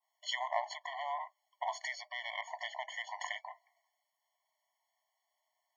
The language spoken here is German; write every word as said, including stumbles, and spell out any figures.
Religion anzugehören, muss diese Bilder öffentlich mit Füßen treten.